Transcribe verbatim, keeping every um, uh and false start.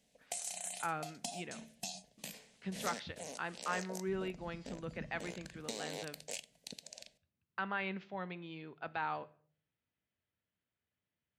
um, you know, construction. I'm I'm really going to look at everything through the lens of, am I informing you about